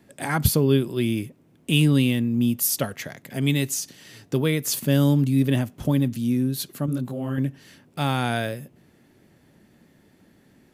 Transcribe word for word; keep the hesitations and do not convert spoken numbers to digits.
absolutely Alien meets Star Trek. I mean, it's the way it's filmed. You even have point of views from the Gorn. Uh,